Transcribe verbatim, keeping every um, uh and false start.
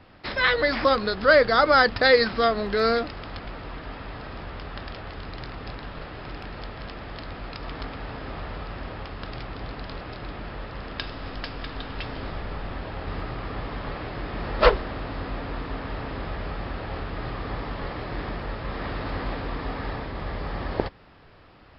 Find me something to drink. I might tell you something good.